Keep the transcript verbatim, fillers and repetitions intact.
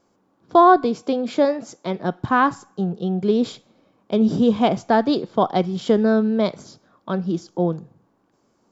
four distinctions and a pass in English and he had studied for additional maths on his own